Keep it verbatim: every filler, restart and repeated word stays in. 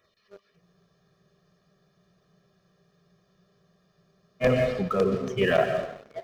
kugarukira